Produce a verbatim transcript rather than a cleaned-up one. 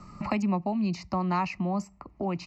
Необходимо помнить, что наш мозг очень